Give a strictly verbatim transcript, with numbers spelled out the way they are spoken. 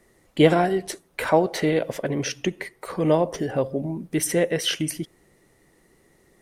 Gerald kaute auf einem Stück Knorpel herum, bis er es schließlich